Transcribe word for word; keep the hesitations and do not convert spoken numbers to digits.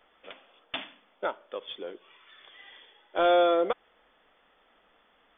Nou, dat is leuk. Uh,